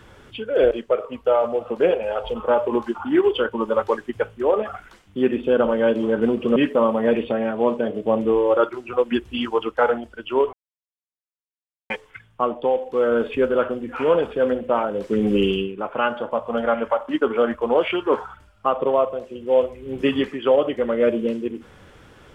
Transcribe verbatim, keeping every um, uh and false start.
Cile è ripartita molto bene, ha centrato l'obiettivo, cioè quello della qualificazione. Ieri sera magari è venuta una vita, ma magari sai a volte anche quando raggiunge un obiettivo, giocare ogni tre giorni al top eh, sia della condizione sia mentale, quindi la Francia ha fatto una grande partita, bisogna riconoscerlo, ha trovato anche i gol in degli episodi che magari gli ha indirizzato